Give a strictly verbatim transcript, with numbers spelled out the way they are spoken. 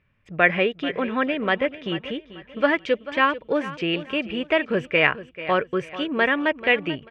बढ़ई की उन्होंने मदद की थी, वह चुपचाप उस जेल के भीतर घुस गया और उसकी मरम्मत कर दी।